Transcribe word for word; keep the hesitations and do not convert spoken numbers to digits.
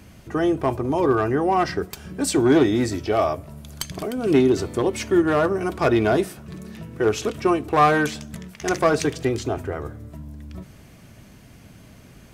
drain pump and motor on your washer. It's a really easy job. All you're going to need is a Phillips screwdriver and a putty knife, a pair of slip joint pliers, and a five sixteenths nut driver.